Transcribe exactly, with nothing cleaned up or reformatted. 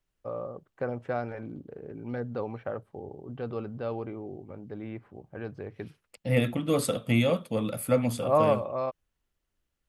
آه، بيتكلم فيه عن ال- المادة ومش عارف والجدول الدوري ومندليف وحاجات زي كده. هي كل دي وثائقيات ولا افلام اه وثائقيه؟ اه